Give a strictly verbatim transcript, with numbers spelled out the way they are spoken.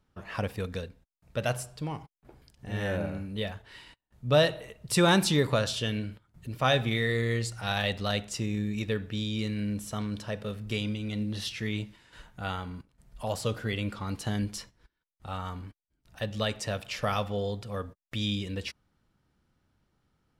how to feel good. But that's tomorrow. And yeah. yeah. But to answer your question, in five years, I'd like to either be in some type of gaming industry, um, also creating content. Um, I'd like to have traveled or be in the